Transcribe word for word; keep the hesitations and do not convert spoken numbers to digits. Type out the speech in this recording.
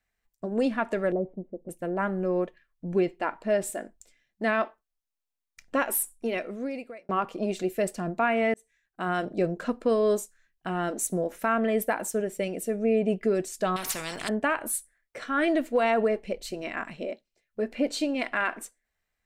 And we have the relationship as the landlord with that person. Now, that's, you know, a really great market, usually first-time buyers, um, young couples, um, small families, that sort of thing. It's a really good starter. And, and that's kind of where we're pitching it at here. We're pitching it at